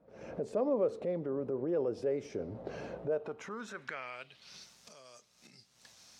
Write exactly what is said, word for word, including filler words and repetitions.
And some of us came to the realization that the truths of God uh,